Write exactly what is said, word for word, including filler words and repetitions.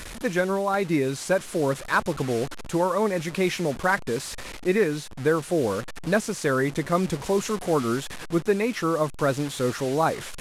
The general ideas set forth applicable to our own educational practice, it is, therefore, necessary to come to closer quarters with the nature of present social life.